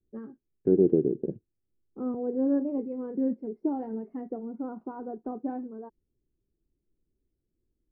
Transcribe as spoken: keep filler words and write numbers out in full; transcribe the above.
嗯，对对对对对。嗯，我觉得那个地方就是挺漂亮的，看小红书上发的照片什么的。